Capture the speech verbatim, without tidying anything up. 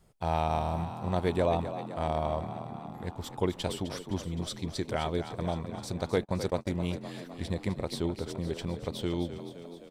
a ona věděla, a, jako kolik času už plus minus s kým si trávit. Já mám, jsem takový konzervativní, když s někým pracuju, tak s ním většinou pracuju